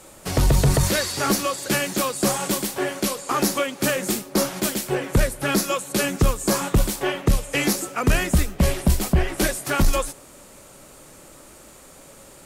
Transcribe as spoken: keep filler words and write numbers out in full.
FaceTime Los Angeles, I'm going crazy. FaceTime Los Angeles, it's amazing. FaceTime Los